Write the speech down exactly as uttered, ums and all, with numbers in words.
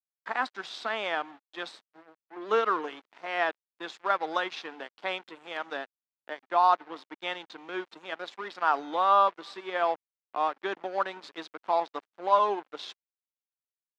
Pastor Sam just literally had this revelation that came to him that, that God was beginning to move to him. That's the reason I love the C L uh, Good Mornings, is because the flow of the